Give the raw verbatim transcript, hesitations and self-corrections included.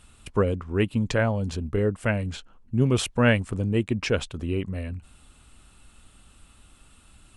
Spread raking talons and bared fangs, Numa sprang for the naked chest of the ape-man.